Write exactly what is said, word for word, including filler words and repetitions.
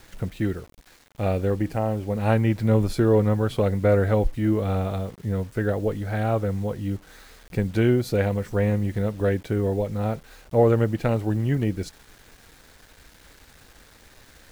computer. Uh, there will be times when I need to know the serial number so I can better help you, uh, you know, figure out what you have and what you can do, say how much RAM you can upgrade to or whatnot. Or there may be times when you need this